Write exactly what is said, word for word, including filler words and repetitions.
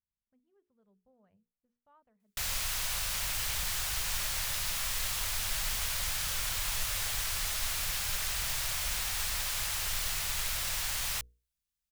When he was a little boy, his father had...